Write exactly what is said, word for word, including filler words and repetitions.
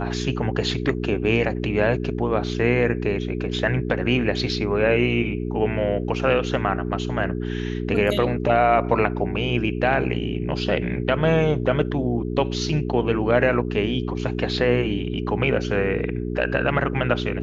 así como que sitios que ver, actividades que puedo hacer, que, que sean imperdibles, así, si voy ahí como cosa de dos semanas, más o menos. Te quería Ok. preguntar por la comida y tal, y no sé, dame, dame tu top cinco de lugares a los que ir, cosas que hacer y, y comidas, eh, da- da- dame recomendaciones.